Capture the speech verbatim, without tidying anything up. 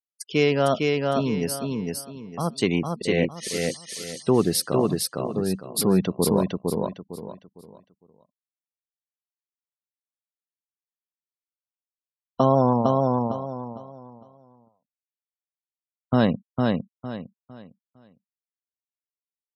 地形が、地形がいいんです、いいんです。アーチェリーって、どうですかどうですかそういうところは。そういうところは。ああ、はい、はい、はい、はい。